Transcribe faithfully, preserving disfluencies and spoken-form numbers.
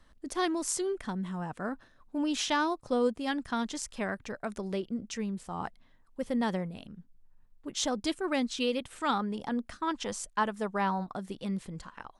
The time will soon come, however, when we shall clothe the unconscious character of the latent dream thought with another name, which shall differentiate it from the unconscious out of the realm of the infantile.